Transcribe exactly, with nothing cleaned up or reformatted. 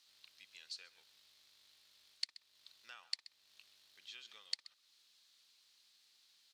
V P N server. Now we're just gonna